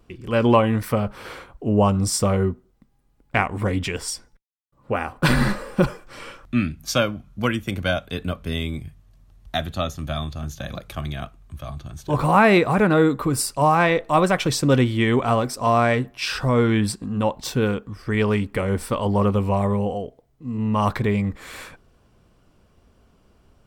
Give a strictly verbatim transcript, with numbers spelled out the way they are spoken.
let alone for one so outrageous. Wow. mm. So what do you think about it not being advertised on Valentine's Day, like coming out on Valentine's Day? Look, I, I don't know, because I, I was actually similar to you, Alex. I chose not to really go for a lot of the viral marketing